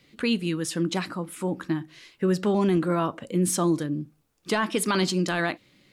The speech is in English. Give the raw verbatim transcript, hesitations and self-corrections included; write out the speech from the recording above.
Preview was from Jakob Faulkner, who was born and grew up in Solden. Jack is managing director